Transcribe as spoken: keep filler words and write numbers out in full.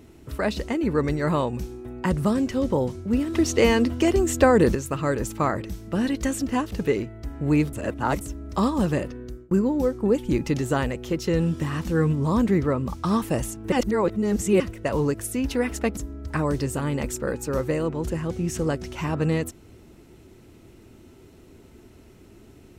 Fresh any room in your home. At Von Tobel, we understand getting started is the hardest part, but it doesn't have to be. We've said that's all of it. We will work with you to design a kitchen, bathroom, laundry room, office, bedroom that will exceed your expectations. Our design experts are available to help you select cabinets,